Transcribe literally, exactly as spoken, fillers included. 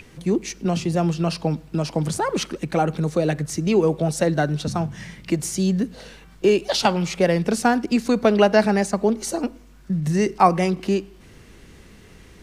Nós fizemos, nós, nós conversamos, é claro que não foi ela que decidiu, é o Conselho da Administração que decide, e achávamos que era interessante e fui para a Inglaterra nessa condição de alguém que